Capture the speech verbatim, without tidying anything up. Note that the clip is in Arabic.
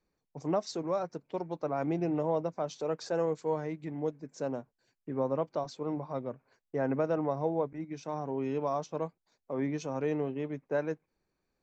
وفي نفس الوقت بتربط العميل إن هو دفع اشتراك سنوي فهو هيجي لمدة سنة. يبقى ضربت عصفورين بحجر. يعني بدل ما هو بيجي شهر ويغيب عشرة، أو يجي شهرين ويغيب التالت،